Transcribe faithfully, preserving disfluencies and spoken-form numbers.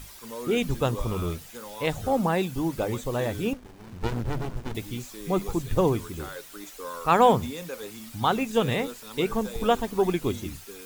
এই দোকানখনলৈ এশ মাইল দূৰ গাড়ী চলাই আহি বন্ধু দেখি মই ক্ষুব্ধ হৈছিলোঁ, কাৰণ মালিকজনে এইখন খোলা থাকিব বুলি কৈছিল।